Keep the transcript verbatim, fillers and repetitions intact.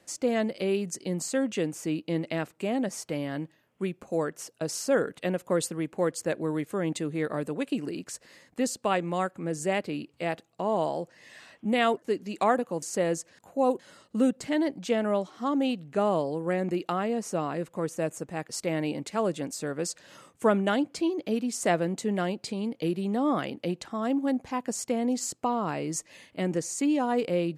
Pakistan-AIDS insurgency in Afghanistan, reports assert. And, of course, the reports that we're referring to here are the WikiLeaks. This by Mark Mazzetti et al. Now, the, the article says, quote, Lieutenant General Hamid Gul ran the I S I, of course that's the Pakistani intelligence service, from nineteen eighty-seven to nineteen eighty-nine, a time when Pakistani spies and the C I A